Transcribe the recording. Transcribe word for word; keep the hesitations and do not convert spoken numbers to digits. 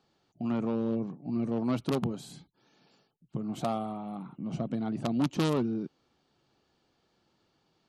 un error un error nuestro pues pues nos ha nos ha penalizado mucho. El